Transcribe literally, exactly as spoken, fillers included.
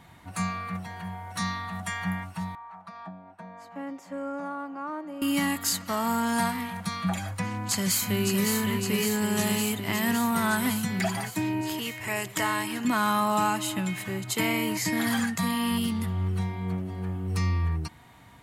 Spent too long on the expo line just for you to be late and wine. Keep her dying my washing for Jason Dean.